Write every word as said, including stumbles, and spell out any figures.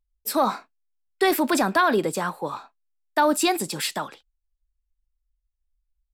错，对付不讲道理的家伙，刀尖子就是道理。